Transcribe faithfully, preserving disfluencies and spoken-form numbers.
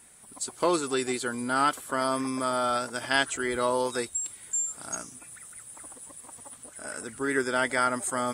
Supposedly these are not from uh, the hatchery at all. They, um, uh, the breeder that I got them from